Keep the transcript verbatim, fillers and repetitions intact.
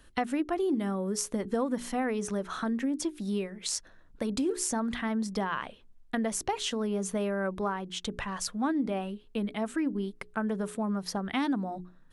Everybody knows that though the fairies live hundreds of years, they do sometimes die, and especially as they are obliged to pass one day in every week under the form of some animal,